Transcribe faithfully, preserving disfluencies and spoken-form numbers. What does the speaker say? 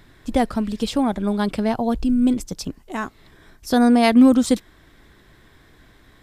de der komplikationer, der nogle gange kan være over de mindste ting. Ja. Sådan noget med, at nu har du set